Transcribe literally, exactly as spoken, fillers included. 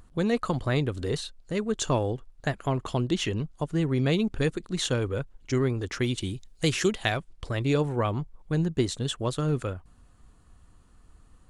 When they complained of this, they were told that on condition of their remaining perfectly sober during the treaty, they should have plenty of rum when the business was over.